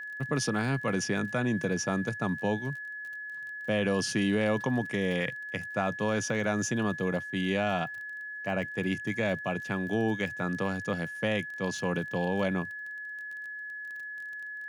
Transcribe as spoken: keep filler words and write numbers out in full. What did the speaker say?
Los personajes me parecían tan interesantes tampoco, pero sí veo como que está toda esa gran cinematografía característica de Park Chan-wook, que están todos estos efectos, sobre todo, bueno,